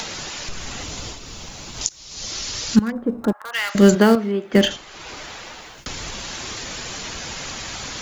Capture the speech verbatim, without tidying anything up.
Мальчик, который обуздал ветер.